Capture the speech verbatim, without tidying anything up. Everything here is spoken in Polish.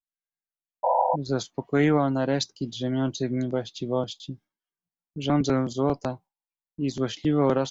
Zaspokoiła ona resztki drzemiącej w nim właściwości, żądzę złota i złośliwą oraz